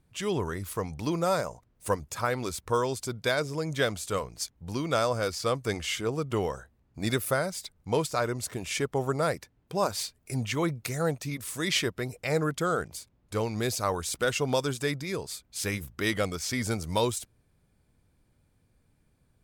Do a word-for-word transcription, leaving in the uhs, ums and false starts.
Jewelry from Blue Nile. From timeless pearls to dazzling gemstones, Blue Nile has something she'll adore. Need it fast? Most items can ship overnight. Plus, enjoy guaranteed free shipping and returns. Don't miss our special Mother's Day deals. Save big on the season's most